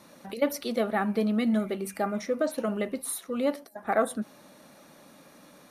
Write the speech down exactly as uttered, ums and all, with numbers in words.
აპირებს კიდევ რამდენიმე ნოველის გამოშვებას, რომლებიც სრულიად დაფარავს